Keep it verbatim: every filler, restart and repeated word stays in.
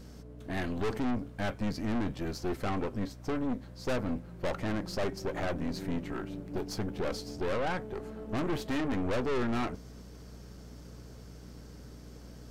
And looking at these images, they found at least thirty-seven volcanic sites that had these features that suggests they are active. Understanding whether or not